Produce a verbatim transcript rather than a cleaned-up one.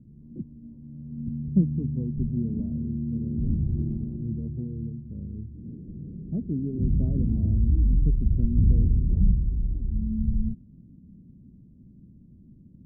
Provoke to be alive, but um, there's a horde, I'm sorry. I forget what side I'm on. I'm such a turncoat.